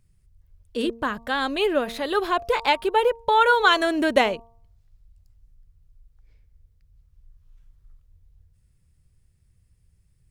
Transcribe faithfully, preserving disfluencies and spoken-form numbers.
এই পাকা আমের রসালো ভাবটা একেবারে পরম আনন্দ দেয়।